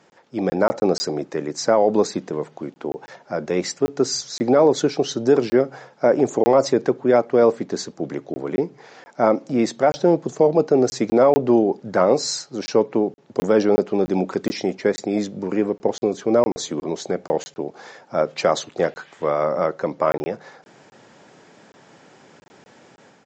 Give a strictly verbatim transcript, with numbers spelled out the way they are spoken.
имената на самите лица, областите, в които а, действат. А сигнала всъщност съдържа а, информацията, която елфите са публикували а, и изпращаме под формата на сигнал до ДАНС, защото провеждането на демократични и честни избори е въпрос на национална сигурност, не просто а, част от някаква а, кампания.